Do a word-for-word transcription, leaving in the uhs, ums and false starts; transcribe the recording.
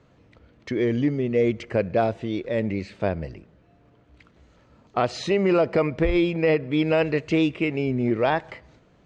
to eliminate Gaddafi and his family. A similar campaign had been undertaken in Iraq